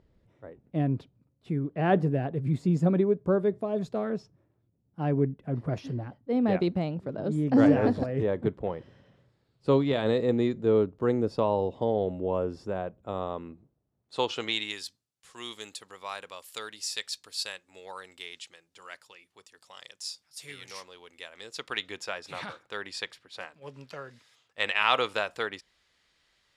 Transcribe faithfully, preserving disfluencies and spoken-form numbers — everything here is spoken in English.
Right. And to add to that, if you see somebody with perfect five stars, I would I would question that. They might yeah. be paying for those. Exactly. Right. Yeah, good point. So, yeah, and, and the, the bring this all home was that um, social media is proven to provide about thirty-six percent more engagement directly with your clients. That's huge. That you normally wouldn't get. I mean, it's a pretty good-sized number, yeah. thirty-six percent. More than third. And out of that thirty,